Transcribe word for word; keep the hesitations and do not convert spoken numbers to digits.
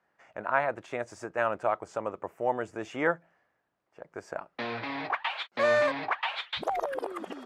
And I had the chance to sit down and talk with some of the performers this year. Check this out.